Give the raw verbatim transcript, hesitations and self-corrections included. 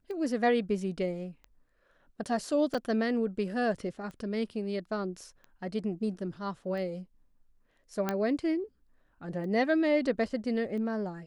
It was a very busy day, but I saw that the men would be hurt if, after making the advance, I didn't meet them halfway. So I went in, and I never made a better dinner in my life.